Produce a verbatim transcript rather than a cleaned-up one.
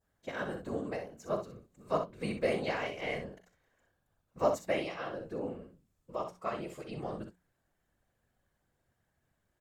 je aan het doen bent. Wat, wat, wie ben jij en wat ben je aan het doen? Wat kan je voor iemand betekenen?